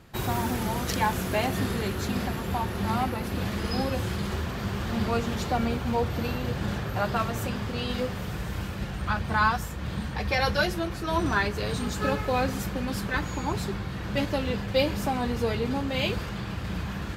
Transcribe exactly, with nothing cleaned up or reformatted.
Então arrumou aqui as peças direitinho, tava faltando a estrutura. Arrumou, a gente também arrumou o trilho, ela tava sem trilho atrás. Aqui era dois bancos normais, aí a gente trocou as espumas pra concha, personalizou ele no meio.